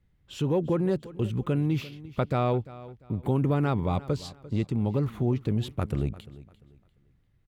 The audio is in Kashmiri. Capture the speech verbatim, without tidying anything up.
سُہ گوٚو گۅڈنٮ۪تھ ازبکن نِش، پتہٕ آو گونڈوانا واپس، ییتہِ مۅغل فوج تٔمِس پتہٕ لٔگۍ۔